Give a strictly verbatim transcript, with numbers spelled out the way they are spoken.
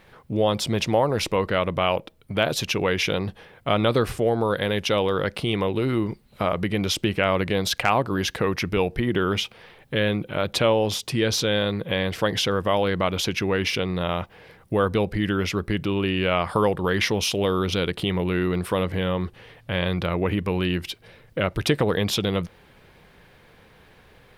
Once Mitch Marner spoke out about that situation, another former N H L er, Akeem Aliu, uh, began to speak out against Calgary's coach, Bill Peters, and uh, tells T S N and Frank Seravalli about a situation uh, where Bill Peters repeatedly uh, hurled racial slurs at Akeem Aliu in front of him, and uh, what he believed a particular incident of